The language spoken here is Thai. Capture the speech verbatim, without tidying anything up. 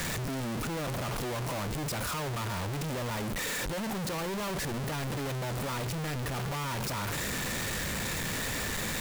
ดีเพื่อปรับตัวก่อนที่จะเข้ามหาวิทยาลัยและให้คุณจอยเล่าถึงการเรียนม.ปลายที่นั่นครับว่าจาก